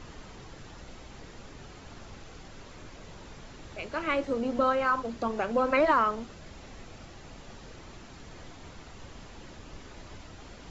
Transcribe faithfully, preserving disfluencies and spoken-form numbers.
Bạn có hay thường đi bơi không? Một tuần bạn bơi mấy lần?